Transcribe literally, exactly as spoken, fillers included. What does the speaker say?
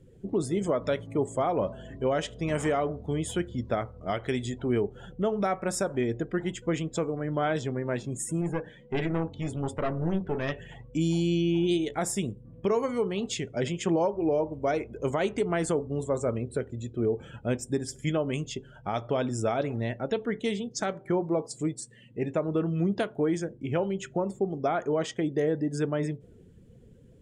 Inclusive, o ataque que eu falo, ó, eu acho que tem a ver algo com isso aqui, tá? Acredito eu. Não dá pra saber, até porque, tipo, a gente só vê uma imagem, uma imagem cinza, ele não quis mostrar muito, né? E, assim, provavelmente a gente logo, logo vai, vai ter mais alguns vazamentos, acredito eu, antes deles finalmente atualizarem, né? Até porque a gente sabe que o Blox Fruits, ele tá mudando muita coisa, e realmente quando for mudar, eu acho que a ideia deles é mais importante.